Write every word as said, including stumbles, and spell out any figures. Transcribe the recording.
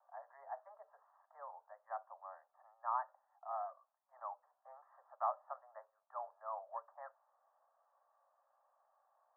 I agree. I think it's a skill that you have to learn to not, uh, you know, be anxious about something that you don't know or can't